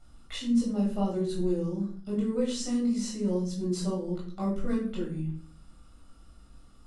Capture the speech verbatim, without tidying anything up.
Actions in my father's will, under which Sandyseal has been sold, are peremptory.